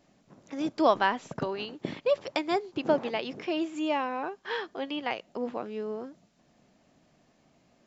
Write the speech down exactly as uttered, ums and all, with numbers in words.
only two of us going then and then people will be like you crazy ah only like both of you